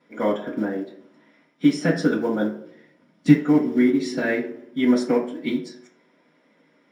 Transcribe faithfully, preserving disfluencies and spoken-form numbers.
God had made. He said to the woman, "Did God really say you must not eat